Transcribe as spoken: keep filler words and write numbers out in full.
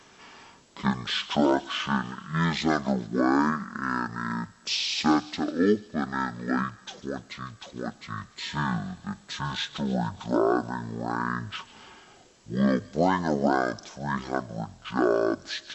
Construction is underway and it's set to open in late twenty twenty-two. The two-story driving range will bring around three hundred jobs